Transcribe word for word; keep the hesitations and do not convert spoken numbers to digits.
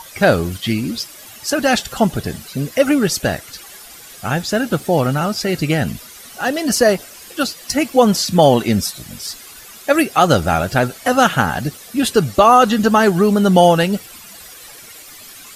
Cove, Jeeves. So dashed competent in every respect. I've said it before, and I'll say it again. I mean to say, just take one small instance. Every other valet I've ever had used to barge into my room in the morning,